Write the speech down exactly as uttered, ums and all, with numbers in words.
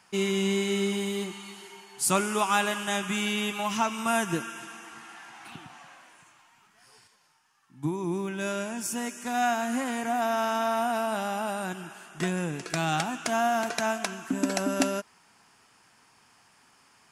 صلوا على النبي محمد Bula sekaheran dekat datang ke